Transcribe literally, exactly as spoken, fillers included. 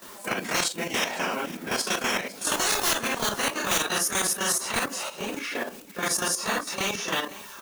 And trust me, you haven't missed a thing. So what I want people to think about is there's this temptation. There's this temptation